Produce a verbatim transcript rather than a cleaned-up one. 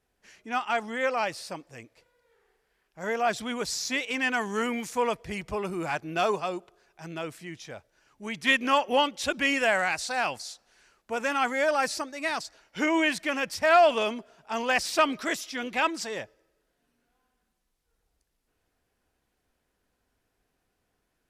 You know, I realized something. I realized we were sitting in a room full of people who had no hope and no future. We did not want to be there ourselves. But then I realized something else. Who is going to tell them unless some Christian comes here?